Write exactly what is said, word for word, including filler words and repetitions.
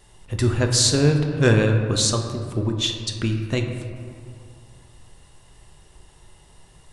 and to have served her was something for which to be thankful.